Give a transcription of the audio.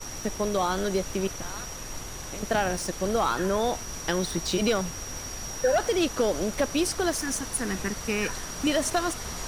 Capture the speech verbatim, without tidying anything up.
secondo anno di attività, entrare al secondo anno è un suicidio. Però ti dico, capisco la sensazione perché mi restava